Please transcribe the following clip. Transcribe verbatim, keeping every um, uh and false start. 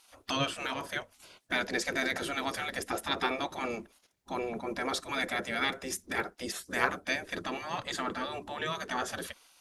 todo es un negocio, pero tienes que entender que es un negocio en el que estás tratando con, con, con temas como de creatividad de, artis, de, artis, de arte, en cierto modo, y sobre todo de un público que te va a ser fiel.